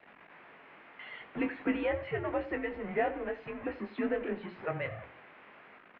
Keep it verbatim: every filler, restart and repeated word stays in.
L'experiència no va ser més enllà d'una simple sessió d'enregistrament.